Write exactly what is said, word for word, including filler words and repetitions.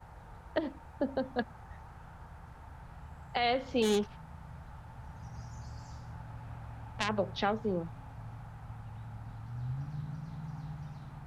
É, sim. Tá bom, tchauzinho.